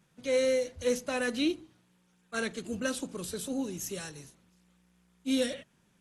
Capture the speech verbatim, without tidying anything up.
que estar allí para que cumplan sus procesos judiciales. Y eh,